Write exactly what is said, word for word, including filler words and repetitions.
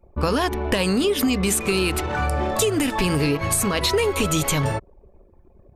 Шоколад та ніжний бісквіт. Кіндер Пінгві. Смачненько дітям.